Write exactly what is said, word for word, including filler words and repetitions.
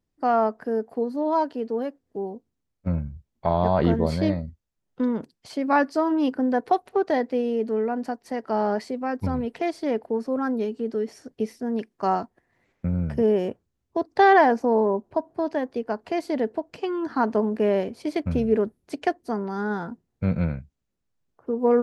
그러니까 그 고소하기도 했고 음. 아, 약간 시, 이번에? 음, 시발점이 근데 퍼프데디 논란 자체가 음, 시발점이 캐시의 고소란 얘기도 있, 있으니까 음, 그 호텔에서 퍼프데디가 캐시를 폭행하던 게 음, 씨씨티비로 찍혔잖아. 음, 음. 그걸로